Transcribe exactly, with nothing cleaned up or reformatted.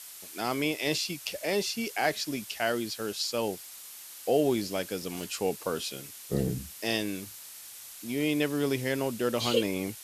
Know what I mean? And she and she actually carries herself always like as a mature person. Mm. And you ain't never really hear no dirt on her she, name.